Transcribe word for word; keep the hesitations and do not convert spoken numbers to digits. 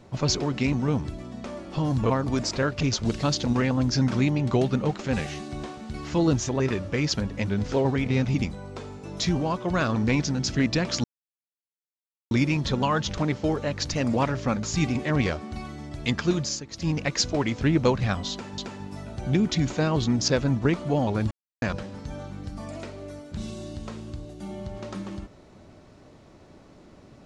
office or game room. Home hardwood staircase with custom railings and gleaming golden oak finish. Full insulated basement and in-floor radiant heating. Two walk-around maintenance-free decks leading to large twenty-four by ten waterfront seating area. Includes sixteen by forty-three boathouse. New two thousand seven brick wall and lamp.